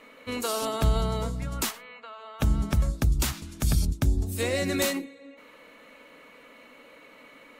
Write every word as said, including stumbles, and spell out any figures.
Fenomen